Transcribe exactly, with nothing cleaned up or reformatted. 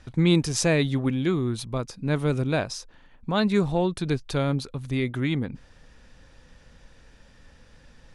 It mean to say you will lose, but nevertheless, mind you hold to the terms of the agreement.